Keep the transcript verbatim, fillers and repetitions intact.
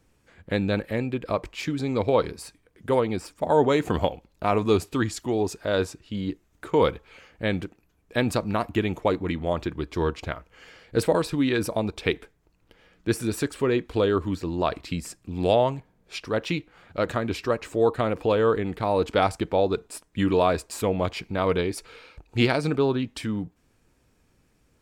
and then ended up choosing the Hoyas, going as far away from home out of those three schools as he could, and ends up not getting quite what he wanted with Georgetown. As far as who he is on the tape, this is a six foot eight player who's light. He's long, stretchy, a kind of stretch four kind of player in college basketball that's utilized so much nowadays. He has an ability to